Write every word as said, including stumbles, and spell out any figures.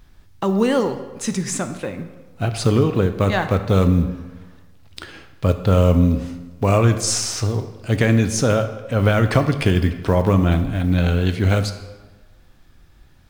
a will to do something. Absolutely, but yeah. but um, but um, well, it's uh, again, it's a, a very complicated problem, and and uh, if you have